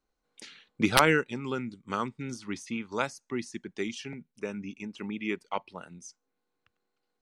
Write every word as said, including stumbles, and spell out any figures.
The higher inland mountains receive less precipitation than the intermediate uplands.